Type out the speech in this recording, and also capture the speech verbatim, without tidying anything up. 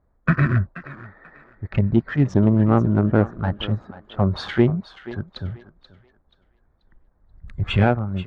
You can decrease the minimum number of matches from three to two. If you have only